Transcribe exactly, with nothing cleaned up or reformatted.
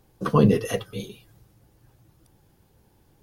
Pointed at me.